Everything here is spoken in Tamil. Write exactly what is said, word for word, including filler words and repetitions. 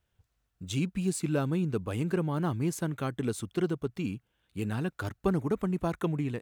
ஜிபிஎஸ் இல்லாம இந்த பயங்கரமான அமேஸான் காட்டுல சுத்துறத பத்தி என்னால கற்பனை கூட பண்ணி பார்க்க முடியல.